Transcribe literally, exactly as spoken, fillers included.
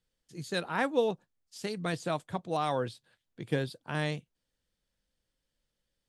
He said, I will save myself a couple hours because I